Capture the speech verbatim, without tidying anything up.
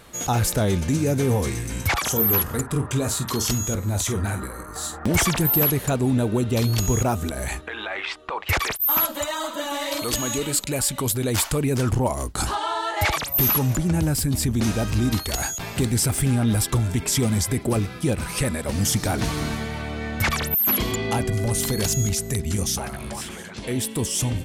Hasta el día de hoy, son los retroclásicos internacionales. Música que ha dejado una huella imborrable en la historia de... Los mayores clásicos de la historia del rock, que combina la sensibilidad lírica, que desafían las convicciones de cualquier género musical. Atmósferas misteriosas. Estos son